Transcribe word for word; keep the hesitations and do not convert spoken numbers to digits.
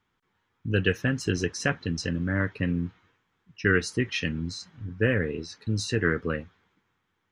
The defense's acceptance in American jurisdictions varies considerably.